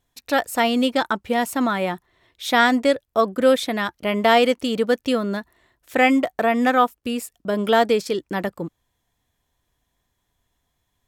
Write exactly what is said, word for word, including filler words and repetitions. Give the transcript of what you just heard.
അന്താരാഷ്ട്ര സൈനിക അഭ്യാസമായ Shantir Ogroshena രണ്ടായിരത്തിയിരുപത്തിയൊന്ന് front runner of peace ബംഗ്ലാദേശിൽ നടക്കും.